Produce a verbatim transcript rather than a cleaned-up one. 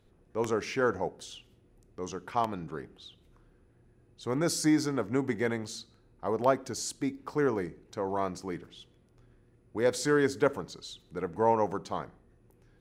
Those are shared hopes. Those are common dreams. So in this season of new beginnings, I would like to speak clearly to Iran's leaders. We have serious differences that have grown over time.